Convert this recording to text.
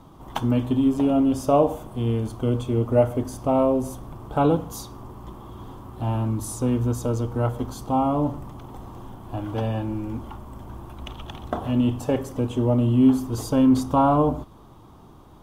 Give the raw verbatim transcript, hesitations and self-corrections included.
To make it easy on yourself is go to your graphic styles palette and save this as a graphic style, and then any text that you want to use the same style,